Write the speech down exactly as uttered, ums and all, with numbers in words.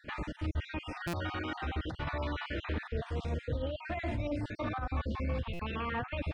Irresistible,